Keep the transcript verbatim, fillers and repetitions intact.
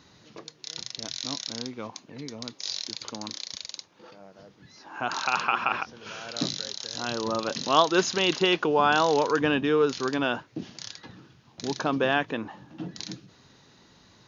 Yeah, no, there you go. There you go. It's it's going. God, I'd be messing that up right there. I love it. Well, this may take a while. What we're gonna do is we're gonna we'll come back and